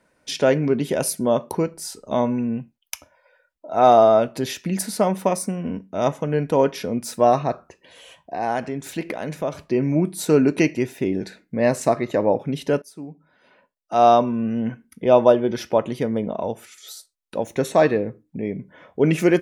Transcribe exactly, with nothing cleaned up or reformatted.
Steigen würde ich erstmal kurz ähm, äh, das Spiel zusammenfassen äh, von den Deutschen. Und zwar hat äh, den Flick einfach den Mut zur Lücke gefehlt. Mehr sage ich aber auch nicht dazu. Ähm, ja, weil wir das sportliche Menge auf, auf der Seite nehmen. Und ich würde